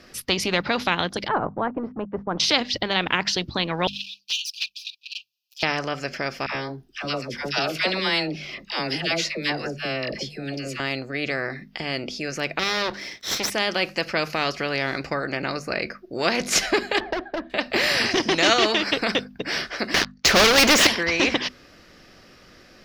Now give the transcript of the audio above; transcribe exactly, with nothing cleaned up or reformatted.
they see their profile, it's like, oh, well, I can just make this one shift and then I'm actually playing a role. Yeah, I love the profile. I love the profile. A friend of mine um, had actually met with a human design reader, and he was like, oh, she said, like, the profiles really aren't important. And I was like, what? No. Totally disagree.